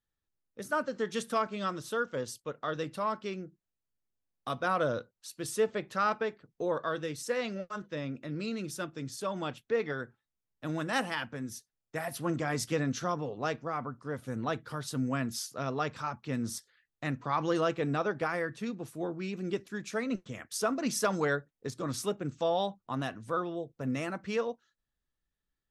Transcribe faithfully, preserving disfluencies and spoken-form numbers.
it's not that they're just talking on the surface, but are they talking about a specific topic, or are they saying one thing and meaning something so much bigger? And when that happens, that's when guys get in trouble, like Robert Griffin, like Carson Wentz, uh, like Hopkins, and probably like another guy or two before we even get through training camp. Somebody somewhere is going to slip and fall on that verbal banana peel.